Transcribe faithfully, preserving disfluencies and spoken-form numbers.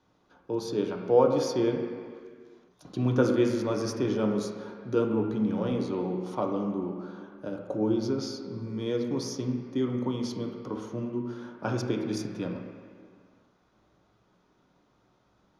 Ou seja, pode ser que muitas vezes nós estejamos dando opiniões ou falando uh, coisas, mesmo sem ter um conhecimento profundo a respeito desse tema.